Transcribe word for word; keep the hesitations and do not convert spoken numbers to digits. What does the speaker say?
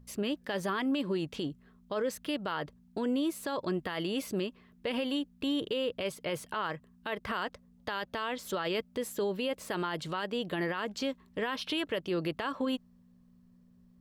में कज़ान में हुई थी और उसके बाद उन्नीस सौ उनतालीस में पहली T A S S R अर्थात तातार स्वायत्त सोवियत समाजवादी गणराज्य राष्ट्रीय प्रतियोगिता हुई।